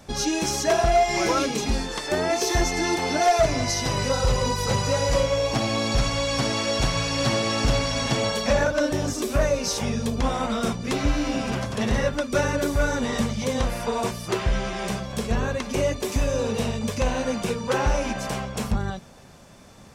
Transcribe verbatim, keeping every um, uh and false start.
She say, what you say? It's just a place you go for days. Heaven is the place you wanna be, and everybody running here for free. Gotta get good and gotta get right.